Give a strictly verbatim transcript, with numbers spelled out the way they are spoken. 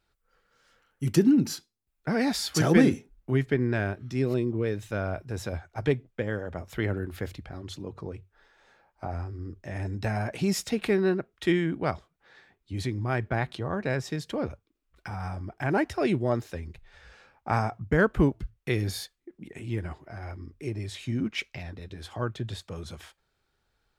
You didn't? Oh, yes. Tell been, me. We've been uh, dealing with, uh, there's a, a big bear, about three hundred fifty pounds locally. Um, and uh, he's taken it up to, well, using my backyard as his toilet. Um, and I tell you one thing, uh, bear poop is, you know, um, it is huge and it is hard to dispose of.